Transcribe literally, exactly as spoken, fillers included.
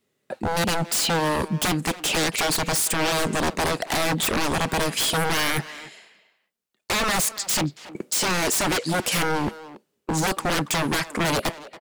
needing to give the characters of a story a little bit of edge or a little bit of humor, almost to, to so that you can look more directly at